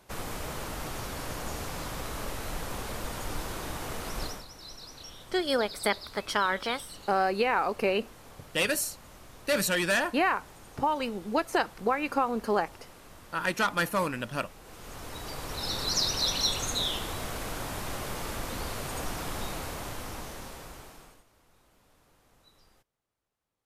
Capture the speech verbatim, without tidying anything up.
Do you accept the charges? Uh, yeah, okay. Davis? Davis, are you there? Yeah. Paulie, what's up? Why are you calling collect? Uh, I dropped my phone in a puddle.